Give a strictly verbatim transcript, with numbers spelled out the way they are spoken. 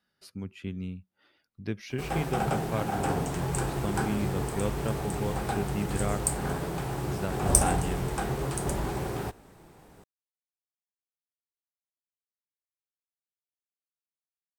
smucili. Gdy przyszli do Kafarnaum, wstąpili do Piotra poborcy Didrachu z zapytaniem: